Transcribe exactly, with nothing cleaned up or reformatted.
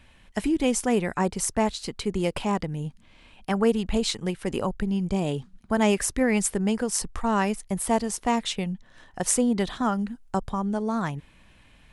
A few days later I dispatched it to the academy and waited patiently for the opening day, when I experienced the mingled surprise and satisfaction of seeing it hung upon the line.